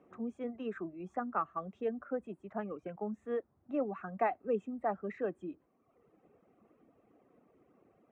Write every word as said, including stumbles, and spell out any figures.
重新隶属于香港航天科技集团有限公司，业务涵盖卫星载荷设计、